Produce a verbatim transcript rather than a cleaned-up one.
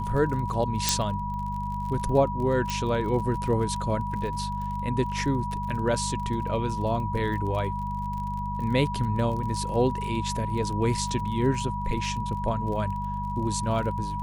heard him call me son. With what words shall I overthrow his confidence in the truth and rectitude of his long-buried wife, and make him know in his old age that he has wasted years of patience upon one who was not of his